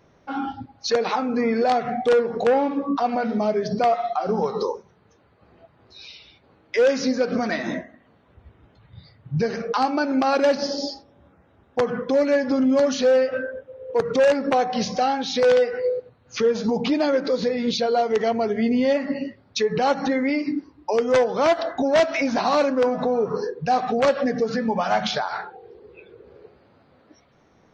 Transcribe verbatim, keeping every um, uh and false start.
چې الحمدلله ټول قوم امن مارشتا ارو ہوتو ایس عزت منے د امن مارش پر ټوله دنیا سے پر ټول پاکستان سے فیس بکی نہ تو سے انشاءاللہ وگا ملوینی ہے چې ډاکټر وی او یو غټ قوت اظهار میں کو دا قوت نے تو سے مبارک شاہ